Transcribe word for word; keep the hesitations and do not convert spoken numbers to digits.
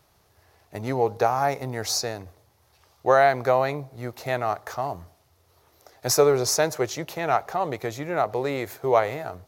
and you will die in your sin. Where I am going, you cannot come. And so there's a sense which you cannot come because you do not believe who I am.